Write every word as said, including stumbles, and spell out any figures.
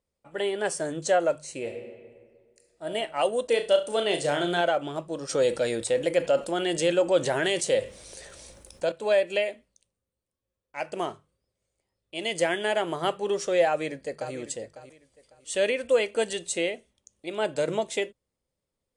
આપણે એના સંચાલક છીએ અને આવું તે તત્વને જાણનારા મહાપુરુષોએ કહ્યું છે. એટલે કે તત્વને જે લોકો જાણે છે, તત્વ એટલે આત્મા, એને જાણનારા મહાપુરુષોએ આવી રીતે કહ્યું છે. શરીર તો એક જ છે, એમાં ધર્મક્ષેત્ર